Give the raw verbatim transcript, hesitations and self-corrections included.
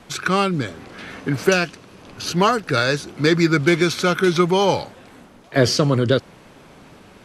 con men. In fact, smart guys may be the biggest suckers of all. As someone who does